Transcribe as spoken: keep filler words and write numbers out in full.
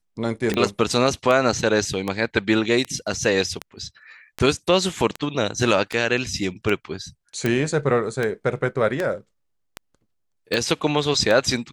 No Que las entiendo. personas puedan hacer eso. Imagínate, Bill Gates hace eso, pues. Entonces, toda su fortuna se la va a quedar él siempre, pues. Sí, se, pro- se perpetuaría. Eso como sociedad siento